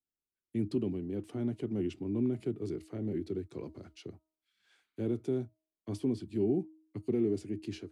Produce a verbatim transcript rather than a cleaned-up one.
Én tudom, hogy miért fáj neked, meg is mondom neked, azért fáj, mert ütöd egy kalapáccsal. Erre te azt mondod, hogy jó, akkor előveszek egy kisebb